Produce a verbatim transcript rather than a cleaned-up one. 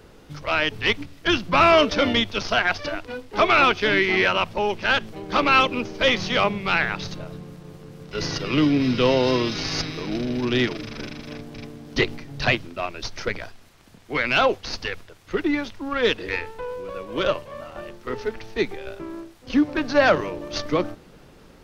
cried Dick, is bound to meet disaster. Come out, you yellow polecat. Come out and face your master. The saloon doors slowly opened. Dick tightened on his trigger. When out stepped the prettiest redhead with a well-nigh perfect figure. Cupid's arrow struck